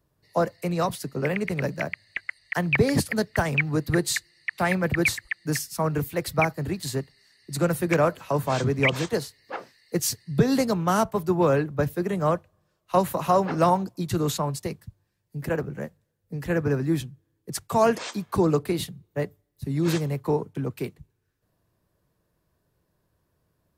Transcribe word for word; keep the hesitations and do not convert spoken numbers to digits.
or any obstacle or anything like that. And based on the time with which time at which this sound reflects back and reaches it, it's going to figure out how far away the object is. It's building a map of the world by figuring out how far, how long each of those sounds take. Incredible, right? Incredible evolution. It's called echolocation, right? So using an echo to locate.